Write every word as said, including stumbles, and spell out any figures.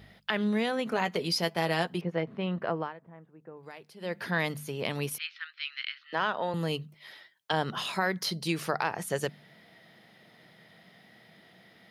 I'm really glad that you set that up, because I think a lot of times we go right to their currency and we say something that is not only um, hard to do for us as a